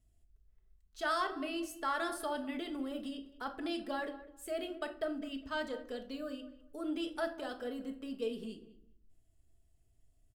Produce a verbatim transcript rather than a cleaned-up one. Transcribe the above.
चार मेई सतारां सौ नड़िनुए गी अपने गढ़ सेरिंगपट्टम दी फ्हाजत करदे होई उं'दी हत्या करी दित्ती गेई ही।